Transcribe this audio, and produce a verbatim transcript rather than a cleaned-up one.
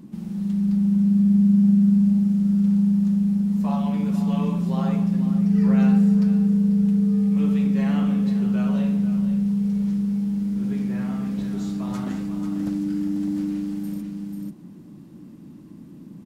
Following the flow of light and breath, moving down into the belly, moving down into the spine.